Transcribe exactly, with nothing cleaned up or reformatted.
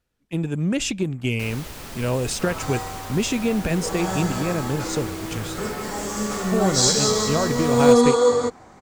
into the Michigan game, you know, a stretch with Michigan, Penn State, Indiana, Minnesota, which is four in a row. You already beat Ohio State